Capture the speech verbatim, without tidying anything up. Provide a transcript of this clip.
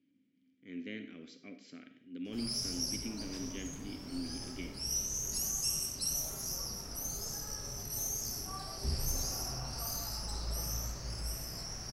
And then I was outside, the morning sun beating down gently on me again.